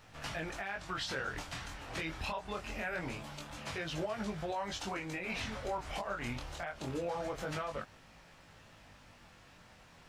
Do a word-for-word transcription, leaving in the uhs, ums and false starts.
An adversary, a public enemy, is one who belongs to a nation or party at war with another.